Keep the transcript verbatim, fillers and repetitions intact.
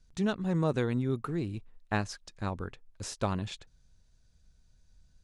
"Do not my mother and you agree?" asked Albert, astonished.